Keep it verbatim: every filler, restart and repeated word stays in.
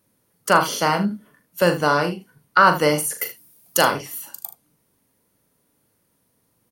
Darllen, fyddai, addysg, daeth.